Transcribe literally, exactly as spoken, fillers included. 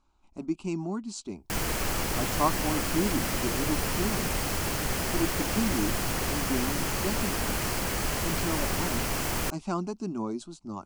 and became more distinct. I talked more freely to the able to hear me, but it continued and gained definiteness, until at length I found that the noise was not